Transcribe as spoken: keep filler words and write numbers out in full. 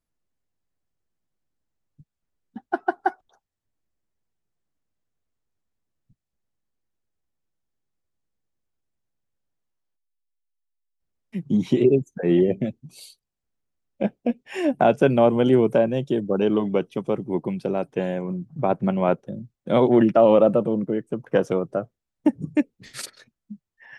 ये सही है। अच्छा, नॉर्मली होता है ना कि बड़े लोग बच्चों पर हुक्म चलाते हैं, उन बात मनवाते हैं, और उल्टा हो रहा था तो उनको एक्सेप्ट कैसे होता।